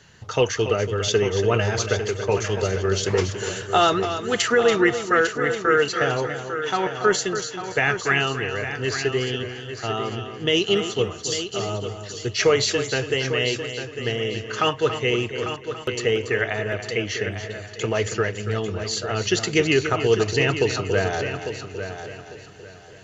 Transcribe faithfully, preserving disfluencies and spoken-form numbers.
cultural diversity, or one aspect of cultural diversity, um, which really refer, refers how how a person's background, their ethnicity, um, may influence um, the choices that they make, may complicate or facilitate their adaptation to life-threatening illness. Uh, just to give you a couple of examples of that.